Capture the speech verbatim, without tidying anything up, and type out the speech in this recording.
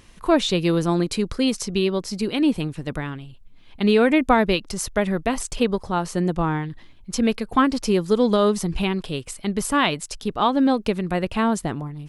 Of course, Shege was only too pleased to be able to do anything for the brownie, and he ordered Barbaik to spread her best tablecloths in the barn, and to make a quantity of little loaves and pancakes, and besides, to keep all the milk given by the cows that morning.